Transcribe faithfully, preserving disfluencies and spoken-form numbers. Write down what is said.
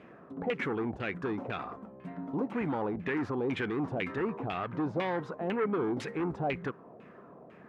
Petrol intake decarb. Liqui Moly diesel engine intake decarb dissolves and removes intake to